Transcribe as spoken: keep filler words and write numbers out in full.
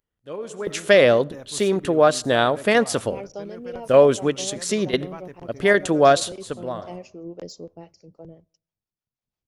Those which failed seem to us now fanciful. Those which succeeded appear to us sublime.